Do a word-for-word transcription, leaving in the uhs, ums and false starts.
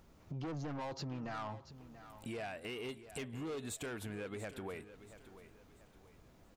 Give them all to me now. Yeah, it, it, it really disturbs me that we have to wait.